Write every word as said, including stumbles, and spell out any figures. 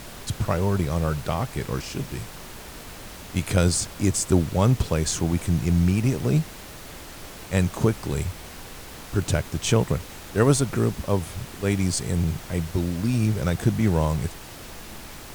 It's priority on our docket, or should be, because it's the one place where we can immediately and quickly protect the children. There was a group of ladies in, I believe, and I could be wrong,